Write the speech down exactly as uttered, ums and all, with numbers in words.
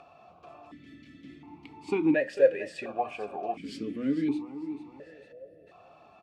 So the next step is to wash over all silver areas.